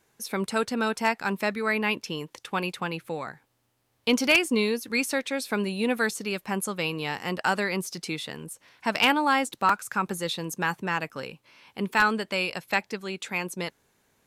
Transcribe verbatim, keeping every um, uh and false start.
From Totemotech on February nineteenth, twenty twenty-four. In today's news, researchers from the University of Pennsylvania and other institutions have analyzed box compositions mathematically and found that they effectively transmit